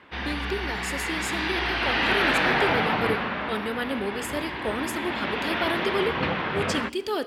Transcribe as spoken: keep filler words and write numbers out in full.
Building ଆସୋସିଏସନରେ ଏକ କଠୋର ନିଷ୍ପତ୍ତି ନେଲା ପରେ ଅନ୍ୟମାନେ ମୋ ବିଷୟରେ କ'ଣ ସବୁ ଭାବୁଥାଇପାରନ୍ତି ବୋଲି ମୁଁ ଚିନ୍ତିତ ଅଛି।